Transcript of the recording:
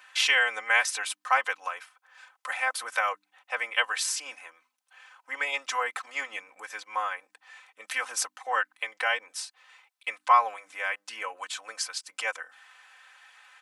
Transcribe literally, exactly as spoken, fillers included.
share in the Master's private life, perhaps without having ever seen him. We may enjoy communion with his mind and feel his support and guidance in following the ideal which links us together.